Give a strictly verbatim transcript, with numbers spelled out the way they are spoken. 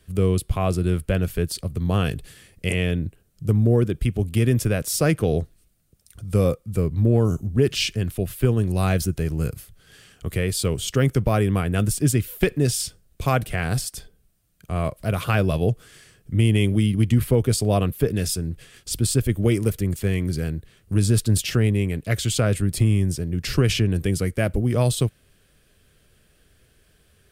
those positive benefits of the mind. And the more that people get into that cycle, the the more rich and fulfilling lives that they live. Okay, so strength of body and mind. Now, this is a fitness podcast uh, at a high level, meaning we we do focus a lot on fitness and specific weightlifting things and resistance training and exercise routines and nutrition and things like that. But we also